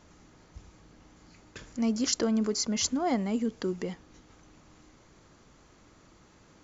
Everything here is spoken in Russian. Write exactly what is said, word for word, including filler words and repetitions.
найди что нибудь смешное на ютубе